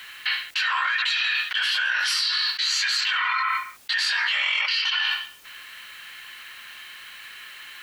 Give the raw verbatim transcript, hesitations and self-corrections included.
Turret defense system disengaged.